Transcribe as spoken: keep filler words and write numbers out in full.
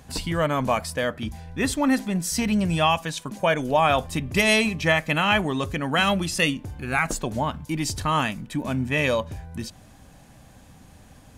here on Unbox Therapy. This one has been sitting in the office for quite a while. Today, Jack and I were looking around. We say, that's the one. It is time to unveil this